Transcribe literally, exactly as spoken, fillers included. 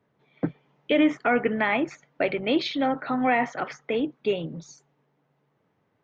It is organized by the National Congress of State Games.